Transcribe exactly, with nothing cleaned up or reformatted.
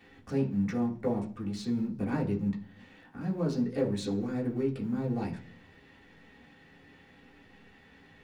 Clayton dropped off pretty soon, but I didn't. I wasn't ever so wide awake in my life.